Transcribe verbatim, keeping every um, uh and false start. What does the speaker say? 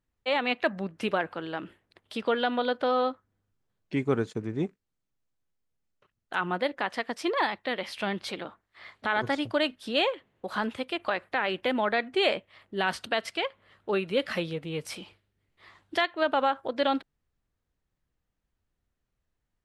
এই আমি একটা বুদ্ধি বার করলাম। কি করলাম বলো তো? কি করেছো দিদি? আমাদের কাছাকাছি না একটা রেস্টুরেন্ট ছিল। তাড়াতাড়ি আচ্ছা। করে গিয়ে ওখান থেকে কয়েকটা আইটেম অর্ডার দিয়ে লাস্ট ব্যাচকে ওই দিয়ে খাইয়ে দিয়েছি। যাক বা বাবা, ওদের